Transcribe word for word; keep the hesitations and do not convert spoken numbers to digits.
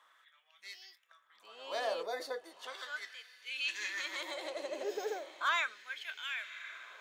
Where? Where's your teeth? Arm. Where's your arm?